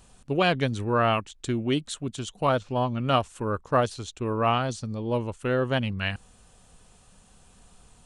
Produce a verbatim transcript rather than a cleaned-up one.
The wagons were out two weeks, which is quite long enough for a crisis to arise in the love affair of any man.